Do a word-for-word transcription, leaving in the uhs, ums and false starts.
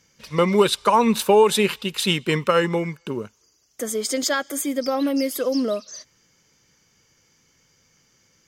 Man muss ganz vorsichtig sein beim Bäume umtun. Das ist dann schade, dass Sie den Baum umlassen müssen.